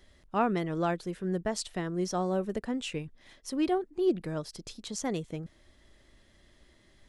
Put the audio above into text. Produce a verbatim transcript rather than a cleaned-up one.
Our men are largely from the best families all over the country, so we don't need girls to teach us anything.